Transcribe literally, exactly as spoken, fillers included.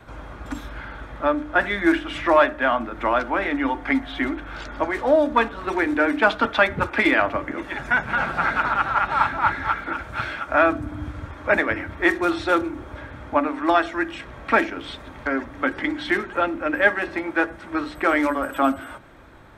Um, and you used to stride down the driveway in your pink suit, and we all went to the window just to take the pee out of you. um, anyway, it was um, one of life's rich pleasures, uh, my pink suit and, and everything that was going on at that time.